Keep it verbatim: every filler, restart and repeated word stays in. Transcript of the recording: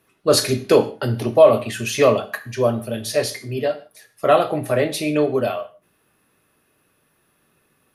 L'escriptor, antropòleg i sociòleg Joan Francesc Mira farà la conferència inaugural.